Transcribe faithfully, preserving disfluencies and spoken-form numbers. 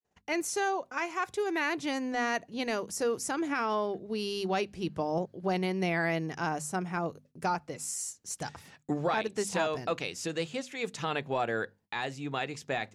And so I have to imagine that, you know, so somehow we white people went in there and uh, somehow got this stuff. Right. How did this so, happen? Okay, so the history of tonic water, as you might expect,